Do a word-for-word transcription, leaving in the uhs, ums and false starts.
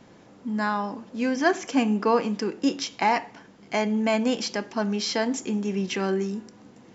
Now users can go into each app and manage the permissions individually